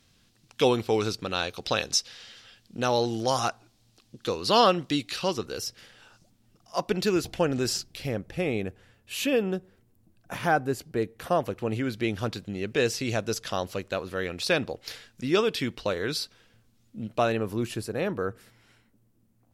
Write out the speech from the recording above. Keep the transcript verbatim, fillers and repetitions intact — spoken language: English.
going forward with his maniacal plans. Now, a lot goes on because of this. Up until this point of this campaign, Shin had this big conflict. When he was being hunted in the Abyss, he had this conflict that was very understandable. The other two players, by the name of Lucius and Amber,